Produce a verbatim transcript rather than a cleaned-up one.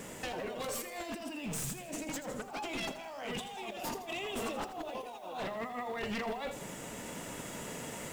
Santa doesn't exist. It's your fucking parents. Oh, you destroyed innocence. Oh my God. No, no, no, wait. You know what?